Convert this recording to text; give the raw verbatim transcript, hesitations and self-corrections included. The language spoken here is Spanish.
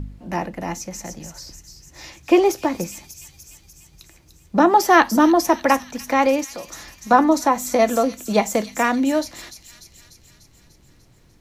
dar gracias a Dios. ¿Qué les parece? Vamos a, vamos a practicar eso. Vamos a hacerlo y hacer cambios